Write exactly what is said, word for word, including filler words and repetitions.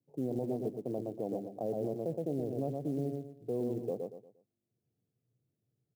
Nie mogę wytrzymać w domu, a jednocześnie nie znosi mi był mi gość.